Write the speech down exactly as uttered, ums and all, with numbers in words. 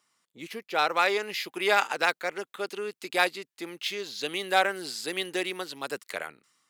یہِ چھُ چاروایَن شُکریہ ادا کرنہٕ خٲطرٕ تِکیازِ تِم چھِ زمیٖندارن زمیٖن دٲری منٛز مدد کران۔